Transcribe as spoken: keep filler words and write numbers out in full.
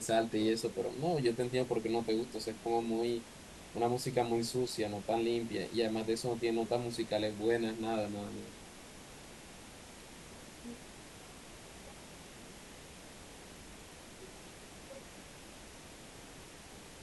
salte y eso, pero no, yo te entiendo por qué no te gusta, o sea, es como muy, una música muy sucia, no tan limpia, y además de eso no tiene notas musicales buenas, nada, nada, nada.